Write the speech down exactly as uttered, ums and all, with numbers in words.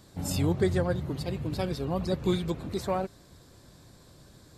Si vous pouvez dire, comme ça, comme ça, mais seulement, vous avez posé beaucoup de questions.